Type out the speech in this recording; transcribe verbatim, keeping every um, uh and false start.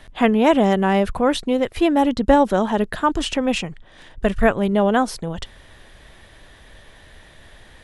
Henrietta and I, of course, knew that Fiammetta de Belleville had accomplished her mission, but apparently no one else knew it.